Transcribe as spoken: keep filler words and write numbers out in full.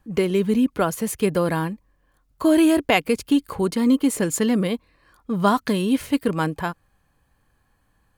Delivery process کے دوران courier package کے کھو جانے کے سلسلے میں واقعی فکر مند تھا۔